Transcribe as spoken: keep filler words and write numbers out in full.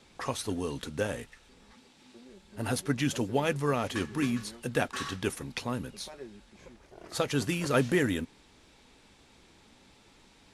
across the world today and has produced a wide variety of breeds adapted to different climates, such as these Iberian